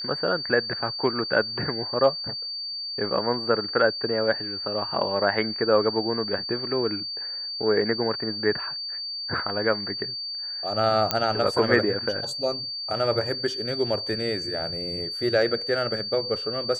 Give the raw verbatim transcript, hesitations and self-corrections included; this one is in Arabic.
مثلا تلاقي الدفاع كله تقدم ورا، يبقى منظر الفرقة التانية وحش بصراحة، ورايحين كده وجابوا جون وبيحتفلوا وال... ونيجو مارتينيز بيضحك على جنب كده. انا انا عن تبقى نفسي انا ما كوميديا بحبش فعلا. اصلا، انا ما بحبش انيجو مارتينيز. يعني في لعيبه كتير انا بحبها في برشلونه، بس